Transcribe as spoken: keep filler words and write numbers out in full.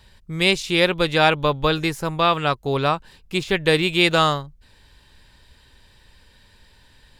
में शेयर बजार बब्बल दी संभावना कोला किश डरी गेदा आं।